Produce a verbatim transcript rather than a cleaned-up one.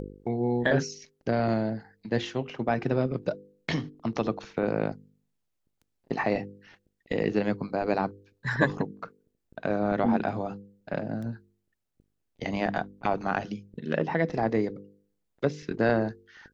حلو. وبس. ده ده الشغل، وبعد كده بقى ببدأ أنطلق في الحياة. آه، إذا لم يكن بقى بلعب، بخرج، آه، أروح على مم. القهوة، آه، يعني أقعد مع أهلي، الحاجات العادية بقى. بس ده